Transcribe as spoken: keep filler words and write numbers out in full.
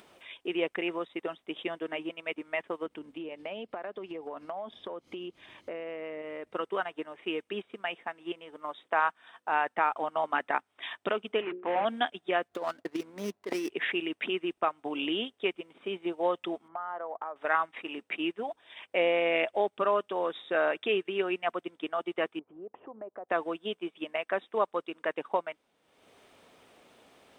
η διακρύβωση των στοιχείων του να γίνει με τη μέθοδο του ντι εν έι, παρά το γεγονός ότι ε, προτού ανακοινωθεί επίσημα είχαν γίνει γνωστά α, τα ονόματα. Πρόκειται λοιπόν για τον Δημήτρη Φιλιππίδη Παμπουλή και την σύζυγό του Μάρο Αβραάμ Φιλιππίδου. Ε, ο πρώτος και οι δύο είναι από την κοινότητα της Γύψου, με καταγωγή της γυναίκας του από την κατεχόμενη